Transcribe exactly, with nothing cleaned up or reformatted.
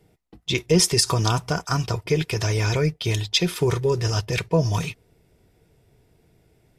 Ĝi estis konata antaŭ kelke da jaroj kiel ĉefurbo de la terpomoj.